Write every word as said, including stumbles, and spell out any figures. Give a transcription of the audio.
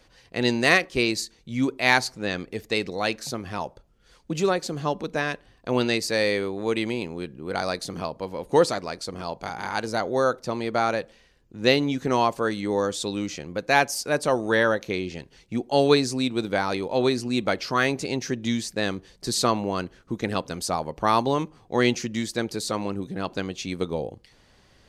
And in that case, you ask them if they'd like some help. Would you like some help with that? And when they say, what do you mean? Would, would I like some help? Of, of course I'd like some help. How, how does that work? Tell me about it. Then you can offer your solution. But that's that's a rare occasion. You always lead with value. Always lead by trying to introduce them to someone who can help them solve a problem or introduce them to someone who can help them achieve a goal.